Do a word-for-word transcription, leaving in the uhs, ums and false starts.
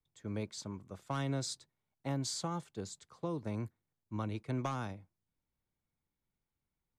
to make some of the finest and softest clothing money can buy.